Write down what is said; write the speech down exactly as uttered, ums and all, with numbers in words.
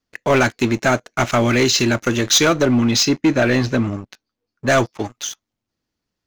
o l'activitat afavoreixi la projecció del municipi d'Arenys de Munt, deu punts.